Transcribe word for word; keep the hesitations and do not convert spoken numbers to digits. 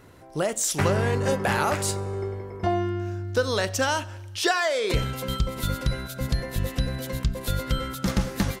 Let's learn about the letter J.